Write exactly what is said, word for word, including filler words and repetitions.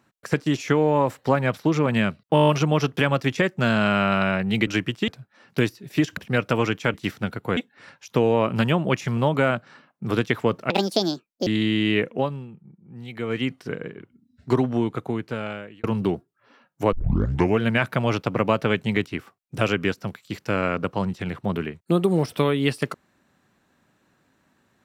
Кстати, еще в плане обслуживания, он же может прямо отвечать на Нига джи пи ти. То есть фишка, например, того же чат-тиф на какой, что на нем очень много вот этих вот ограничений. И он не говорит грубую какую-то ерунду. Вот. Довольно мягко может обрабатывать негатив, даже без там каких-то дополнительных модулей. Ну, думаю, что если